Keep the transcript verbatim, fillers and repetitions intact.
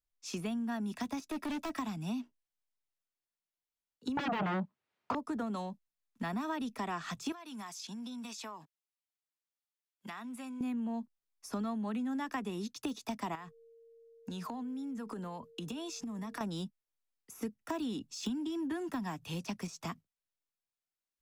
自然が味方してくれたからね。今でも国土のななわりからはちわりが森林でしょう。何千年もその森の中で生きてきたから、日本民族の遺伝子の中にすっかり森林文化が定着した。